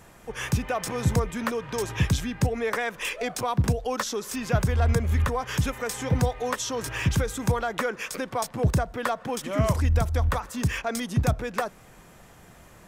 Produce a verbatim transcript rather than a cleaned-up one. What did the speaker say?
Si t'as besoin d'une autre dose, je vis pour mes rêves et pas pour autre chose. Si j'avais la même vie que toi, je ferais sûrement autre chose. Je fais souvent la gueule, ce n'est pas pour taper la poche. Du street after party, à midi taper de la...